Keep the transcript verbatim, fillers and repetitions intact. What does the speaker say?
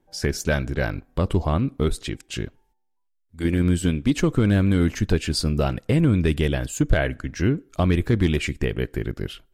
Seslendiren Batuhan Özçiftçi. Günümüzün birçok önemli ölçüt açısından en önde gelen süper gücü Amerika Birleşik Devletleri'dir.